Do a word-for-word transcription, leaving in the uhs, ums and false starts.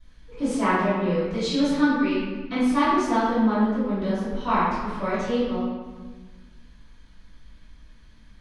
Cassandra knew that she was hungry and sat herself in one of the windows apart before a table.